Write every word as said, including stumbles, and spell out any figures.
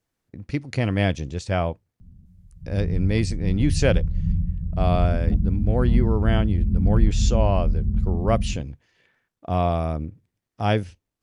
people can't imagine just how uh, amazing, and you said it, uh, the more you were around, you, the more you saw the corruption. Um, I've